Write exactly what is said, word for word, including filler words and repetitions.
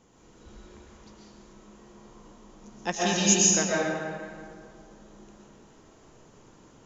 аферистка